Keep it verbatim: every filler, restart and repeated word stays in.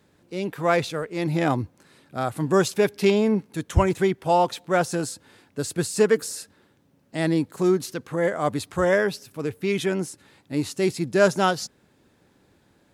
in Christ or in him. Uh, from verse fifteen to twenty-three, Paul expresses the specifics and includes the prayer of his prayers for the Ephesians, and he states he does not